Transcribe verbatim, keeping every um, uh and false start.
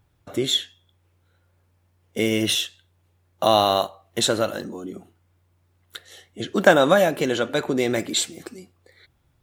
is, és, a, és az aranyborjú. És utána a vajákél és a pekudé megismétli.